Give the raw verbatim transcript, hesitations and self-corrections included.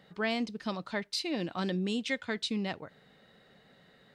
brand to become a cartoon on a major Cartoon Network.